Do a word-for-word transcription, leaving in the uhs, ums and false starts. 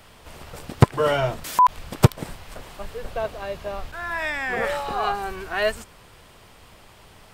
Bruh. Was ist das, Alter? Ey. Mann, Alter, das ist